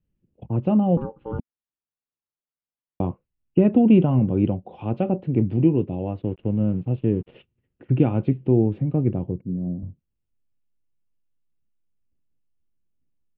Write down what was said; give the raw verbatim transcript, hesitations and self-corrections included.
과자 나오고 막 깨돌이랑 막 이런 과자 같은 게 무료로 나와서 저는 사실 그게 아직도 생각이 나거든요.